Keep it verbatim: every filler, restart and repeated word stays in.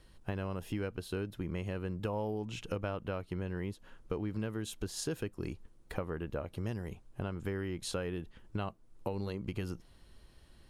I know on a few episodes we may have indulged about documentaries, but we've never specifically covered a documentary, and I'm very excited, not only because